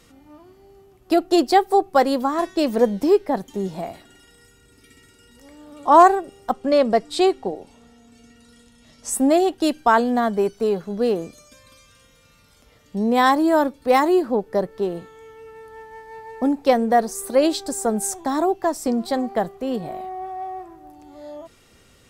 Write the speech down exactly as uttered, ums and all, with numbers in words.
क्योंकि जब वो परिवार की वृद्धि करती है और अपने बच्चे को स्नेह की पालना देते हुए न्यारी और प्यारी होकर के उनके अंदर श्रेष्ठ संस्कारों का सिंचन करती है,